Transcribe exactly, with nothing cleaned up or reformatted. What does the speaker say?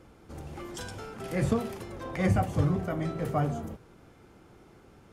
Eso es absolutamente falso.